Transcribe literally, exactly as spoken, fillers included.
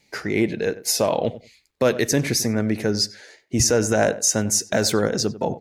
created it. So, but it's interesting then because he says that since Ezra is a bow